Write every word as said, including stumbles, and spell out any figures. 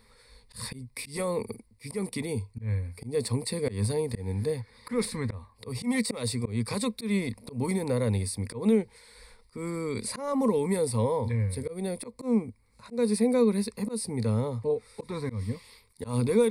이 귀경 귀경길이 네. 굉장히 정체가 예상이 되는데 그렇습니다. 또 힘 잃지 마시고 이 가족들이 또 모이는 날 아니겠습니까? 오늘 그 상암으로 오면서 네. 제가 그냥 조금 한 가지 생각을 해, 해봤습니다. 어 어떤 생각이요? 야 내가